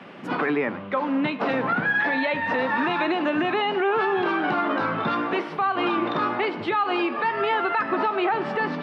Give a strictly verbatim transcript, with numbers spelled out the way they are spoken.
Brilliant. Go native, creative, living in the living room. This folly is jolly, bend me over backwards on me hostess.